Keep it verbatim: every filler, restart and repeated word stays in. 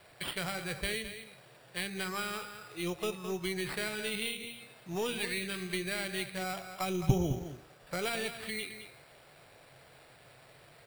الشهادتين إنما يقر بلسانه مذعنا بذلك قلبه، فلا يكفي